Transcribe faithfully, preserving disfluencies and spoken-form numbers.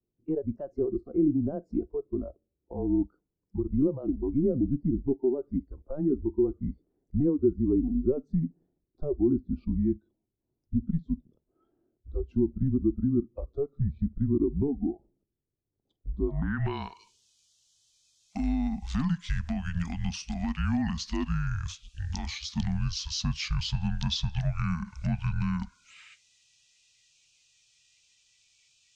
Eradikacija, odnosno eliminacija potpuna ovog morbila malih boginja, međutim zbog ovakvih kampanja, zbog ovakvih neodaziva imunizaciji, ta bolest još uvijek je prisutna. Da ću vam primjer, na primjer, a takvih je primjera mnogo. Da nema uh, veliki boginje, odnosno variole, stariji naši stanovnici se sećaju sedamdeset druge godine